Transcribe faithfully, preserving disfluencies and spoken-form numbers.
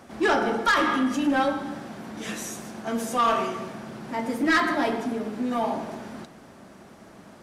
You have been fighting, Gino. Yes, I'm sorry. That is not like you. No.